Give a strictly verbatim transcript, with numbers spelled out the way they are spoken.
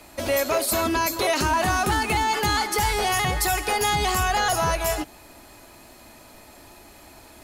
देव सोना के हारा वागे ना जाइए छोड़ के नहीं हारा वागे।